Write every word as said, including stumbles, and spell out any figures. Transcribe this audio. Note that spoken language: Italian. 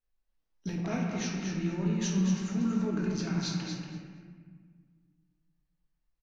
Le parti superiori sono fulvo-grigiastre.